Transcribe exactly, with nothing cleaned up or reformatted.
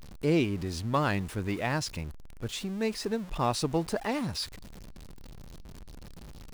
Aid is mine for the asking, but she makes it impossible to ask.